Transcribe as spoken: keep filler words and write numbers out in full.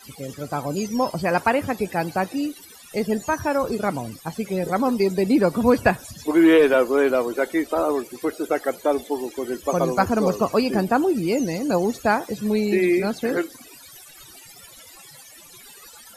Porque el protagonismo, o sea, la pareja que canta aquí es el pájaro y Ramón. Así que, Ramón, bienvenido, ¿cómo estás? Muy bien, Almudena, pues aquí estábamos dispuestos a cantar un poco con el pájaro. Con el pájaro moscón. Oye, sí. Canta muy bien, ¿eh? Me gusta, es muy, sí, no sé... El...